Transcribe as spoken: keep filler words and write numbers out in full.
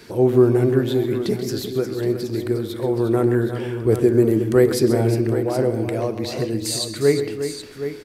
Over and unders, he takes the split reins and he goes over and under with him and he breaks him out into a wide open gallop. He's headed straight